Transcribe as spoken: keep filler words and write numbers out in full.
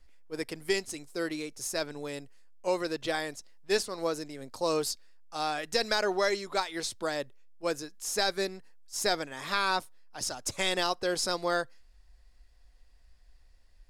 with a convincing thirty-eight to seven win over the Giants. This one wasn't even close. Uh, it doesn't matter where you got your spread. Was it seven, seven and a half? I saw ten out there somewhere.